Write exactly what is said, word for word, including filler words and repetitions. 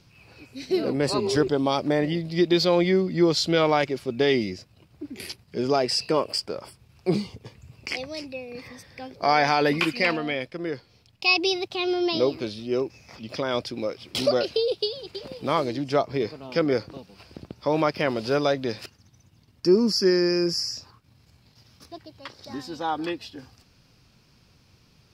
That mess is dripping my man. You get this on you, you'll smell like it for days. It's like skunk stuff. I wonder if it's skunk. All right, Holly, you the cameraman. Come here. Can I be the cameraman? Nope, cause yo, you clown too much. Nah, cause you drop here. Come here. Hold my camera just like this. Deuces. Look at this. This is our mixture.